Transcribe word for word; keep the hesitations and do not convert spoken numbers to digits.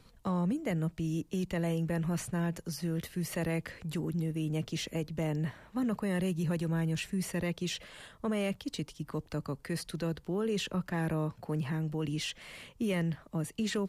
A mindennapi ételeinkben használt zöld fűszerek, gyógynövények is egyben. Vannak olyan régi hagyományos fűszerek is, amelyek kicsit kikoptak a köztudatból, és akár a konyhánkból is. Ilyen az izsop,